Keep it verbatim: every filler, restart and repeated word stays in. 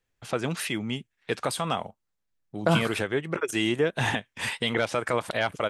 fazer um filme educacional. O dinheiro já veio de Brasília. E é engraçado que ela, é a frase